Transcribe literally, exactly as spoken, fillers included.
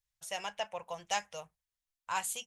o sea, mata por contacto. Así